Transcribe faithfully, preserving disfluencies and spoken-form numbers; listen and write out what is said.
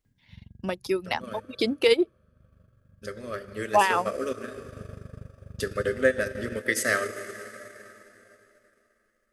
Mà Trường Đúng nặng rồi, bốn mươi chín ký. đúng rồi, như là siêu Wow. mẫu luôn á. Trường mà đứng lên là như một cây sào luôn.